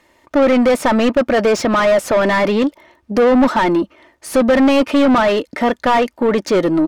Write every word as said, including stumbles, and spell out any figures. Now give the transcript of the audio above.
പൂരിന്റെ സമീപ പ്രദേശമായ സോനാരിയിൽ ദോമുഹാനി സുബർണേഖയുമായി ഖർക്കായ് കൂടിച്ചേരുന്നു.